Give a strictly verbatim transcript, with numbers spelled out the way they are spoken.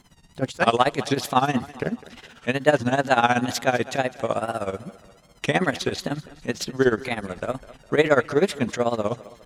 Don't you think? I like it just fine. And it doesn't have the eye-in-the-sky type uh, camera system. It's rear camera, though. Radar cruise control, though.